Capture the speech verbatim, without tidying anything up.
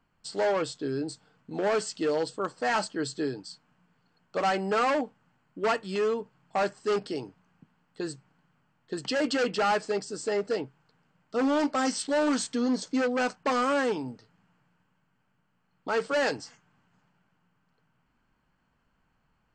slower students, more skills for faster students. But I know what you are thinking, because because J J Jive thinks the same thing. But won't my slower students feel left behind? My friends,